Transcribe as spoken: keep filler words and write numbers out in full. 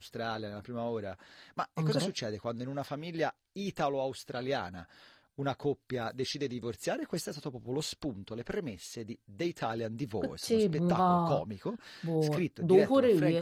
Australia nella prima ora. Ma e cosa succede quando in una famiglia italo-australiana una coppia decide di divorziare? Questo è stato proprio lo spunto, le premesse di The Italian Divorce, uno spettacolo comico scritto e diretto da Frank